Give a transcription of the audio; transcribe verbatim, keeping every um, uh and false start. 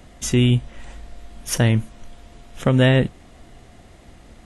See, same. From there,